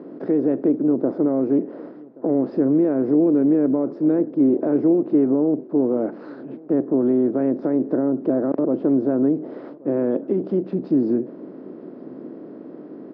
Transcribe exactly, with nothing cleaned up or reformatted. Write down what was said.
très impliquent nos personnes âgées. On s'est remis à jour, on a mis un bâtiment qui est à jour, qui est bon pour, euh, pour les vingt-cinq, trente, quarante prochaines années euh, et qui est utilisé.